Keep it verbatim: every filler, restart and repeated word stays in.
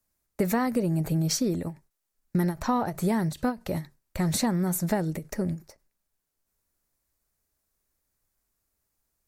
Det väger ingenting i kilo, men att ha ett hjärnspöke kan kännas väldigt tungt.